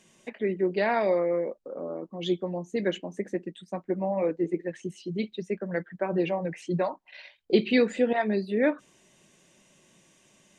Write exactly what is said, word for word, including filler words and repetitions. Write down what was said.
C'est vrai que le yoga, heu heu, quand j'ai commencé, bah, je pensais que c'était tout simplement, heu, des exercices physiques, tu sais, comme la plupart des gens en occident et puis au fur et à mesure